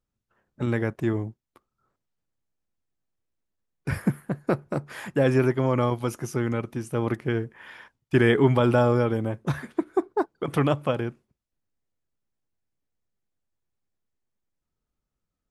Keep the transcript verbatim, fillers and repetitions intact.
El negativo. Ya decirte como no, pues que soy un artista porque tiré un baldado de arena contra una pared.